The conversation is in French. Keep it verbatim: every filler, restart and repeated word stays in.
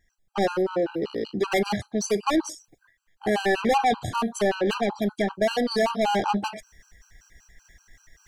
euh, de manière conséquente euh, leur empreinte, leur empreinte carbone, leur euh, impact.